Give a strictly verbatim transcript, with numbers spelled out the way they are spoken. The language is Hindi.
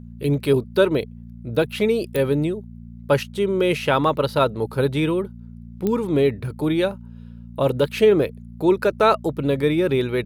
इनके उत्तर में दक्षिणी एवेन्यू, पश्चिम में श्यामाप्रसाद मुखर्जी रोड, पूर्व में ढकुरिया और दक्षिण में कोलकाता उपनगरीय रेलवे